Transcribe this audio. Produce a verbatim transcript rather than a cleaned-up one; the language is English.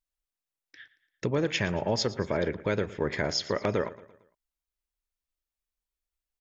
The Weather Channel also provided weather forecasts for other